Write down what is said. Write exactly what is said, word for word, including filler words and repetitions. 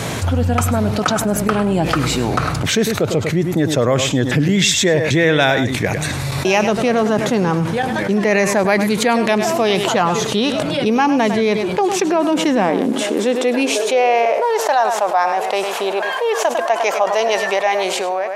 Który teraz mamy, to czas na zbieranie jakich ziół? Wszystko, co kwitnie, co rośnie, liście, ziela i kwiaty. Ja dopiero zaczynam interesować, wyciągam swoje książki i mam nadzieję tą przygodą się zająć. Rzeczywiście no jest lansowane w tej chwili. I sobie takie chodzenie, zbieranie ziółek.